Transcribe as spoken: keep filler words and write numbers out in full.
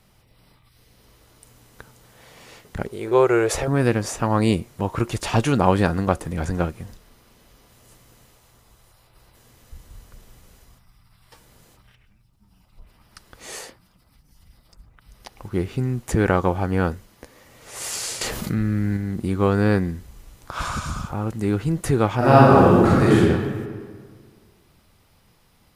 그러니까 이거를 사용해야 되는 상황이 뭐 그렇게 자주 나오진 않는 것 같아, 내가 생각하기엔. 거기에 힌트라고 하면 음 이거는 아 근데 이거 힌트가 하나 근데